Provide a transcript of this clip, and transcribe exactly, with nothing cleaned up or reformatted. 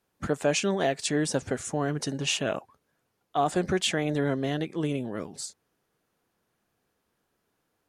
Professional actors have performed in the show, often portraying the romantic leading roles.